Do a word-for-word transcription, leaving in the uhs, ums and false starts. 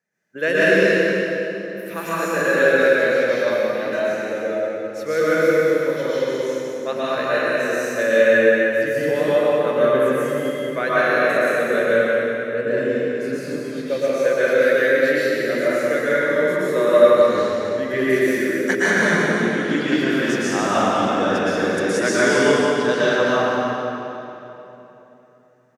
Letztlich fast der Weltmeisterschaft in der zwölf Torschuss, macht eines äh, sieben Tor, aber sie bei der ersten Welle. Das ist nicht das, was der Weltmeister in das ist gegangen oder wie geht es? Wie geht es? Ah, das ist ja geil.